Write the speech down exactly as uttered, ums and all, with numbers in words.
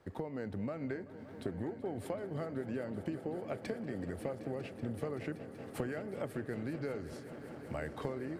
Comment Monday to a group of five hundred young people attending the First Washington Fellowship for Young African Leaders. My colleague